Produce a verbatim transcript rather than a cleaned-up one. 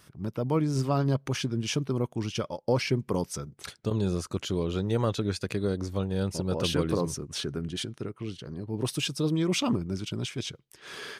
Metabolizm zwalnia po siedemdziesiątym roku życia o osiem procent. To mnie zaskoczyło, że nie ma czegoś takiego jak zwalniający o metabolizm. osiem procent, siedemdziesiąty rok życia. Nie? Po prostu się coraz mniej ruszamy najzwyczajniej na świecie.